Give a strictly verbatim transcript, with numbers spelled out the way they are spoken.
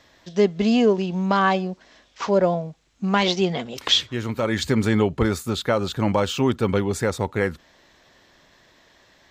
de abril e maio foram mais dinâmicos. E a juntar a isto temos ainda o preço das casas que não baixou e também o acesso ao crédito.